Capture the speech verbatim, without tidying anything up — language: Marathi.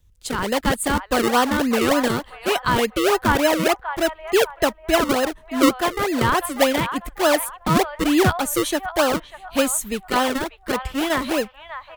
चालकाचा परवाना मिळवणं हे आर टी ओ कार्यालयात प्रत्येक टप्प्यावर लोकांना लाच देण्याइतकंच अप्रिय असू शकतं हे स्वीकारणं कठीण आहे.